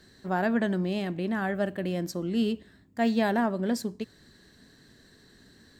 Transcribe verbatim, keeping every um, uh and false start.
வரவிடணுமே அப்படின்னு ஆழ்வார்க்கடியான் சொல்லி கையால் அவங்கள சுட்டி